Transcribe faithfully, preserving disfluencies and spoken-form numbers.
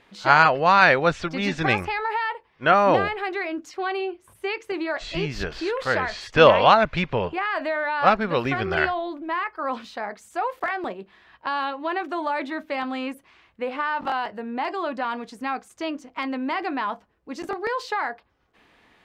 Ah, uh, why? What's the Did reasoning? You press Hammerhead? No. nine hundred twenty-six of your Jesus H Q Christ. Sharks. Still, tonight. a lot of people. Yeah, they're uh, a lot of people the are leaving there. Old mackerel sharks, so friendly. Uh, one of the larger families. They have uh, the Megalodon, which is now extinct, and the Megamouth, which is a real shark.